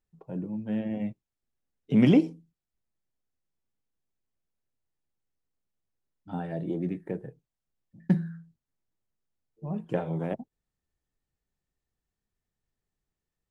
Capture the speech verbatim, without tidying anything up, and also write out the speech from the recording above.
फलों में इमली। हाँ यार, ये भी दिक्कत है। और क्या होगा यार।